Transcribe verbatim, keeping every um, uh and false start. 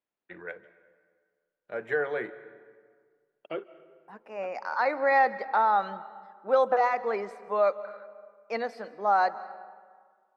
read. Uh, Jerry Lee. Uh, okay, I read um, Will Bagley's book, Innocent Blood,